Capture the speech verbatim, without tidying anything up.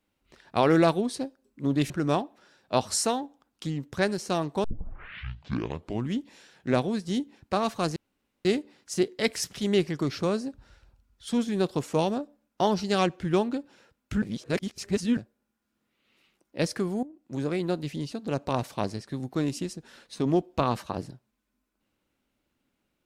Alors le Larousse nous dit simplement, alors sans qu'il prenne ça en compte, pour lui, Larousse dit, paraphraser, c'est exprimer quelque chose sous une autre forme, en général plus longue, plus vite. Est-ce que vous, vous aurez une autre définition de la paraphrase? Est-ce que vous connaissiez ce, ce mot paraphrase?